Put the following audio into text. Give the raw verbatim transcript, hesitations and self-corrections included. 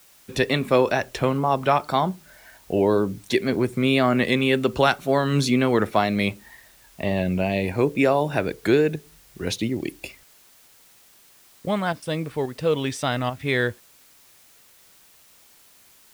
to info at tonemob dot com, or get with me on any of the platforms. You know where to find me. And I hope y'all have a good rest of your week. One last thing before we totally sign off here.